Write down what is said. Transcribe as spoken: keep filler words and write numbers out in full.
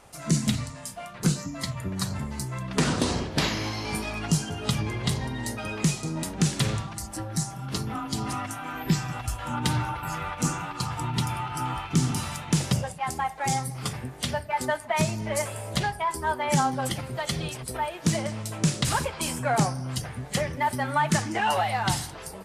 The faces, look at how they all go to such deep places. Look at these girls, there's nothing like them nowhere.